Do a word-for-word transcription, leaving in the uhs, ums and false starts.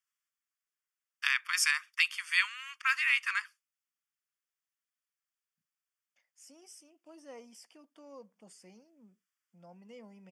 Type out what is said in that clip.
É, pois é. Tem que ver um pra direita, né? Sim, sim, pois é, isso que eu tô, tô sem nome nenhum em